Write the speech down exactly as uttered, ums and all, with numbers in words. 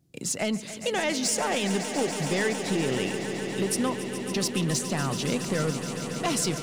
And, you know, as you say in the book very clearly, let's not just be nostalgic. There are massive